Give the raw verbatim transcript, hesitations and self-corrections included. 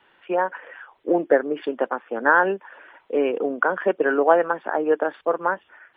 un permiso internacional, eh, un canje, pero luego además hay otras formas